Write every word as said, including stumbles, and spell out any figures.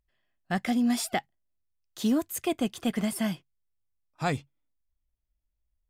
わかりました。気をつけて来てください。はい。